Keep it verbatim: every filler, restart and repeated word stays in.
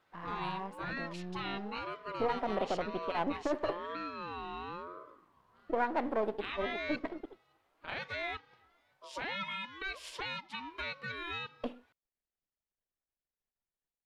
pas adem, hilangkan mereka dari pikiran. Hilangkan proyek itu dari pikiran. Eh